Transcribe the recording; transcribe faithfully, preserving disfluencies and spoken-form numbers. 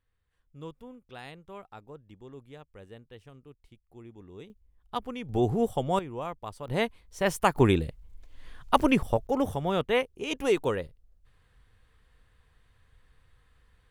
নতুন ক্লায়েণ্টৰ আগত দিবলগীয়া প্ৰেজেণ্টেশ্যনটো ঠিক কৰিবলৈ আপুনি বহু সময় ৰোৱাৰ পাছতহে চেষ্টা কৰিলে। আপুনি সকলো সময়তে এইটোৱেই কৰে।